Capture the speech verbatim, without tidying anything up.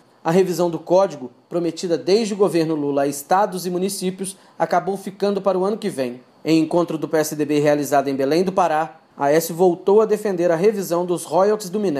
A revisão do Código, prometida desde o governo Lula a estados e municípios, acabou ficando para o ano que vem. Em encontro do P S D B realizado em Belém do Pará, Aécio voltou a defender a revisão dos royalties do minério.